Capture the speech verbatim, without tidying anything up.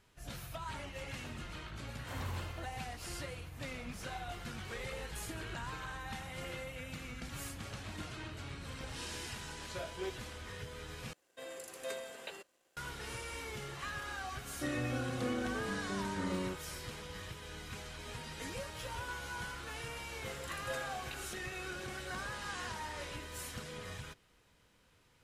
Let's shake things up and bed tonight. What's that, Luke?